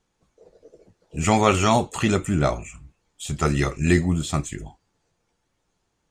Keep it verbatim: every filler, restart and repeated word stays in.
Jean Valjean prit la plus large, c'est-à-dire l'égout de ceinture.